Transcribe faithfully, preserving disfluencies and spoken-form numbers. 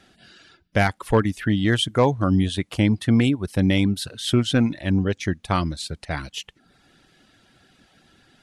Back forty-three years ago, her music came to me with the names Susan and Richard Thomas attached.